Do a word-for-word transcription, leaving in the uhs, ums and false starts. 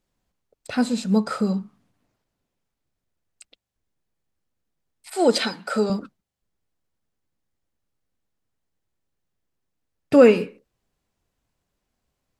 它是什么科？妇产科。对，